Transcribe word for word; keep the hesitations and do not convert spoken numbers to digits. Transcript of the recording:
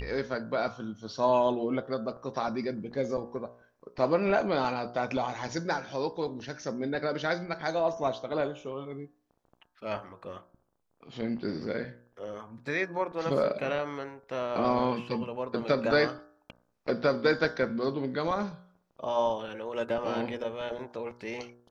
يقرفك بقى في الفصال ويقول لك لا ده القطعه دي جت بكذا والقطعه. طب انا لا، ما انا بتاعت لو هتحاسبني على الحقوق مش هكسب منك، لا مش عايز منك حاجه اصلا هشتغلها ليه الشغلانه دي. فاهمك اه. فهمت ازاي؟ اه ابتديت برضو ف نفس الكلام انت، اه انت الشغل برضو من انت الجامعة. بدايه انت بدايتك كانت برضه من الجامعه؟ اه يعني اولى جامعة اه. كده، فاهم انت قلت ايه